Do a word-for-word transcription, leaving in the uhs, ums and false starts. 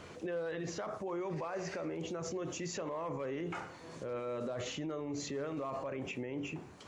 ele se apoiou basicamente nessa notícia nova aí, uh, da China anunciando aparentemente